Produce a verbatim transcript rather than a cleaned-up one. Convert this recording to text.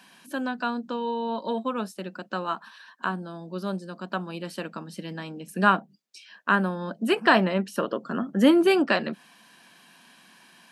そのアカウントをフォローしてる方は、あの、ご存知の方もいらっしゃるかもしれないんですが、あの、前回のエピソードかな？前々回の